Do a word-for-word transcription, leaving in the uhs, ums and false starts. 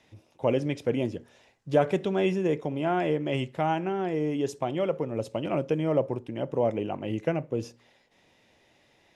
¿Cuál es mi experiencia? Ya que tú me dices de comida eh, mexicana eh, y española, bueno, la española no he tenido la oportunidad de probarla y la mexicana, pues